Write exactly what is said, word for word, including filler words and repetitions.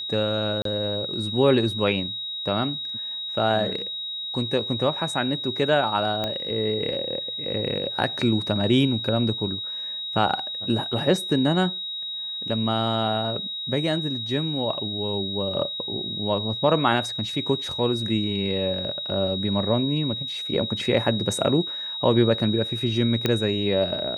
آه، اسبوع لاسبوعين. تمام. امم. فكنت كنت ببحث على النت وكده على آه، آه، اكل وتمارين والكلام ده كله. فلاحظت ان انا لما باجي انزل الجيم و- و- و- واتمرن مع نفسي، كانش في كوتش خالص بي آه، بيمرني، ما كانش في ما كانش في اي حد بساله. هو بيبقى كان بيبقى في في الجيم كده زي